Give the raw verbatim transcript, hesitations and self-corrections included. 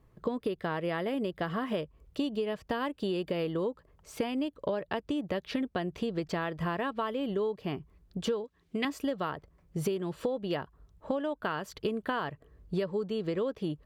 को के कार्यालय ने कहा है कि गिरफ्तार किए गए लोग सैनिक और अति दक्षिणपंथी विचारधारा वाले लोग हैं जो नस्लवाद, ज़ेनोफोबिया, होलोकास्ट इनकार, यहूदी विरोधी